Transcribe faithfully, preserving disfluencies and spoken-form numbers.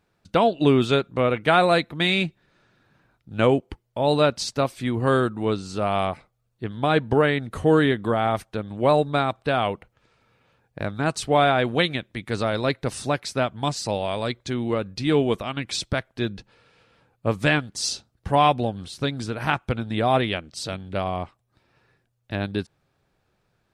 don't lose it. But a guy like me, nope. All that stuff you heard was uh, in my brain choreographed and well mapped out. And that's why I wing it, because I like to flex that muscle. I like to uh, deal with unexpected events, problems, things that happen in the audience. And, uh, and it's